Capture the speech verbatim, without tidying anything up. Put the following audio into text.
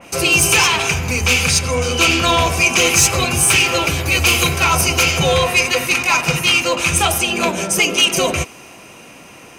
Medo do escuro, do novo e do desconhecido. Medo do caos e do povo e de ficar perdido, sozinho, sem guito.